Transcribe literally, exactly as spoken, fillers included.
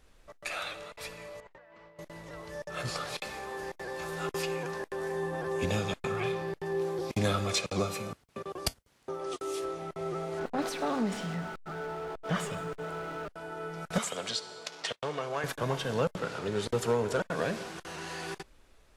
I love you. I love you. You know that, right? You know how much I love you. What's wrong with you? Nothing. Nothing. I'm just telling my wife how much I love her. I mean, there's nothing wrong with that, right?